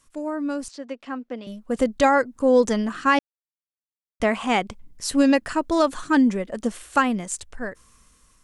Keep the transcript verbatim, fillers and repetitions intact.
foremost of the company, with a dark golden high their head, swim a couple of hundred of the finest perch.